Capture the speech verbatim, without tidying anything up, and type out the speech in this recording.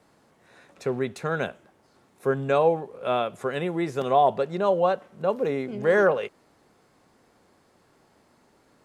to return it for no uh, for any reason at all. But you know what? Nobody, mm-hmm. rarely